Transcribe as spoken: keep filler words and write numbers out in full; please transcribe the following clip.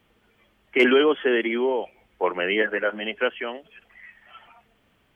que luego se derivó por medidas de la administración